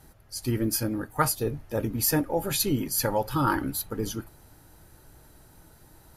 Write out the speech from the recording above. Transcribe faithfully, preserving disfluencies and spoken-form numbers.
Stevenson requested that he be sent overseas several times, but his request